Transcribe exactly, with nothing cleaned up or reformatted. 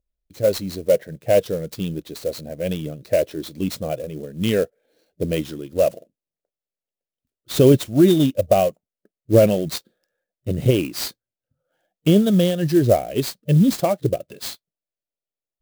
because he's a veteran catcher on a team that just doesn't have any young catchers, at least not anywhere near the major league level. So it's really about Reynolds and Hayes. In the manager's eyes, and he's talked about this,